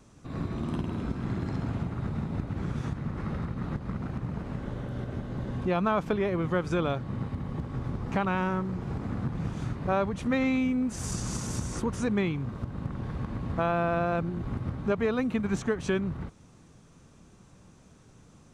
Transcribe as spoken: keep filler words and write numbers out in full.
Yeah, I'm now affiliated with Revzilla Can-Am, uh, which means, what does it mean? Um, there'll be a link in the description